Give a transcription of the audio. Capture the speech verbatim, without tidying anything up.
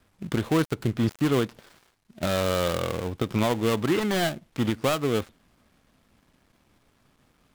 приходится компенсировать э, вот это налоговое бремя, перекладывая в